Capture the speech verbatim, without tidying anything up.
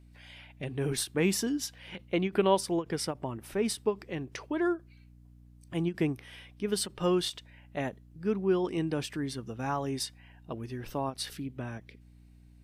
and no spaces. And you can also look us up on Facebook and Twitter, and you can give us a post at Goodwill Industries of the Valleys uh, with your thoughts, feedback,